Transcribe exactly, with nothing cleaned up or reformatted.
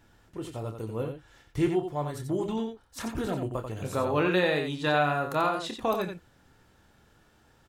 퍼센트 받았던 걸 대부 포함해서 모두 삼 퍼센트 이상 못 받게 했어요. 그러니까 원래 이자가 십 퍼센트